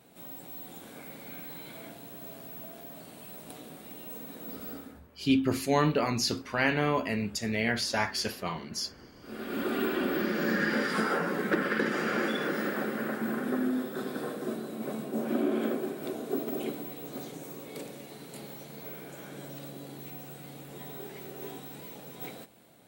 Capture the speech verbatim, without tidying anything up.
He performed on soprano and tenor saxophones.